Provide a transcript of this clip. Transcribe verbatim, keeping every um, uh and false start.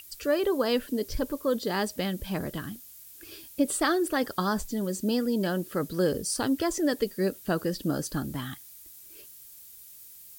strayed away from the typical jazz band paradigm. It sounds like Austin was mainly known for blues, so I'm guessing that the group focused most on that.